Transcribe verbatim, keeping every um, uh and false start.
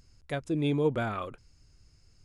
Captain Nemo bowed.